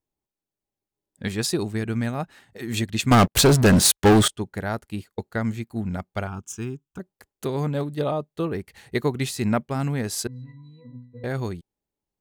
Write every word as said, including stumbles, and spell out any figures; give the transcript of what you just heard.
Že si uvědomila, že když má přes den spoustu krátkých okamžiků na práci, tak toho neudělá tolik, jako když si naplánuje sezení, u kterého